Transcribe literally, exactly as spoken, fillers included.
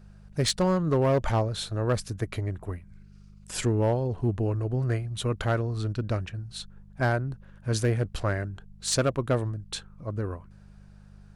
They stormed the royal palace and arrested the king and queen, threw all who bore noble names or titles into dungeons, and, as they had planned, set up a government of their own.